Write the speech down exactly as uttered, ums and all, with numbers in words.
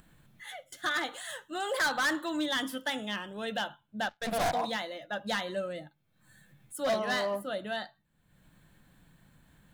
ใช่มึงแถวบ้านกูมีร้านชุดแต่งงานเว้ยแบบแบบเป็นประตูใหญ่เลยแบบใหญ่เลยอ่ะสวยด้วยสวยด้วย